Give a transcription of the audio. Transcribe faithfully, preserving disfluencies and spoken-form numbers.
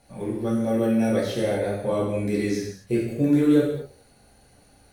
oluvannyuma lwa Nnaabakyala wa Bungereza. Ekkuumiro lya